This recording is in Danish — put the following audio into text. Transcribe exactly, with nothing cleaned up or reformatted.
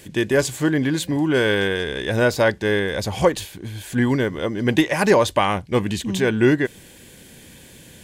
Det, det er selvfølgelig en lille smule, jeg havde sagt, altså højt flyvende, men det er det også bare, når vi diskuterer mm. lykke.